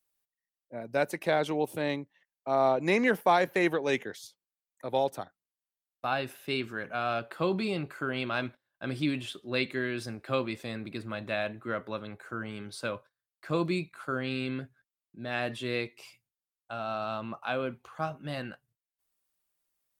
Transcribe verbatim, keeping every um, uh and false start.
Uh, that's a casual thing. Uh, name your five favorite Lakers of all time. Five favorite. Uh, Kobe and Kareem. I'm I'm a huge Lakers and Kobe fan because my dad grew up loving Kareem. So Kobe, Kareem, Magic. Um, I would prop man.